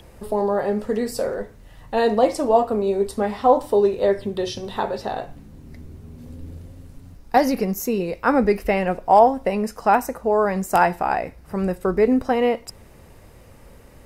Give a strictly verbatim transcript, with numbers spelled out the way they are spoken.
performer and producer, and I'd like to welcome you to my healthfully air-conditioned habitat. As you can see, I'm a big fan of all things classic horror and sci-fi, from the Forbidden Planet